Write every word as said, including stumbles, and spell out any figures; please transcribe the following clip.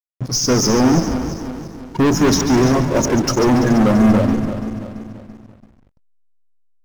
ist der Sohn Kurfürst Georg auf dem Thron in London.